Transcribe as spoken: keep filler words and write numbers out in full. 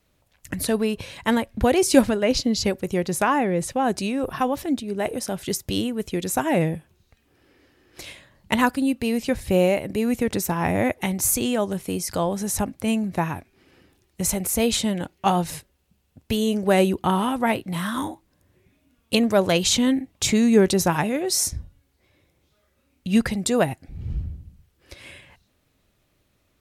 And so we, and like, what is your relationship with your desire as well? Do you, how often do you let yourself just be with your desire? And how can you be with your fear and be with your desire and see all of these goals as something that the sensation of being where you are right now in relation to your desires, you can do it.